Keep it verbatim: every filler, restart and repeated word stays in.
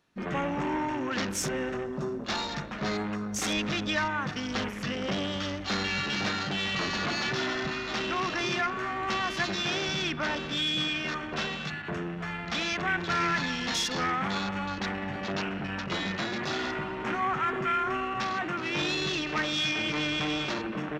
По улице все глядят и вслед. Долго я за ней бродил, и она не шла. Но она любви моей